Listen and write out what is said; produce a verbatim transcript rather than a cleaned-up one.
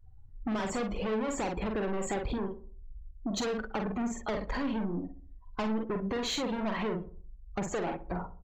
माझं ध्येय साध्य करण्यासाठी जग अगदीच अर्थहीन आणि उद्देशहीन आहे असं वाटतं.